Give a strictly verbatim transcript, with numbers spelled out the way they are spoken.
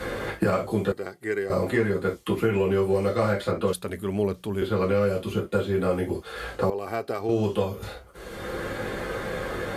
Ja kun tätä kirjaa on kirjoitettu silloin jo vuonna kahdeksantoista, niin kyllä mulle tuli sellainen ajatus, että siinä on niin kuin tavallaan hätähuuto